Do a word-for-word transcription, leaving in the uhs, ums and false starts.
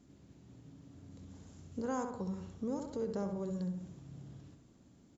дракула мертвые довольны